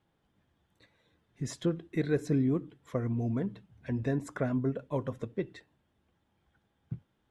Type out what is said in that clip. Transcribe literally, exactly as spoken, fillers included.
He stood irresolute for a moment, and then scrambled out of the pit.